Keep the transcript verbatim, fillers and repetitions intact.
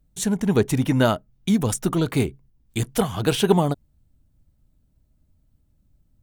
പ്രദർശനത്തിന് വച്ചിരിക്കുന്ന ഈ വസ്തുക്കളൊക്കെ എത്ര ആകർഷകമാണ്!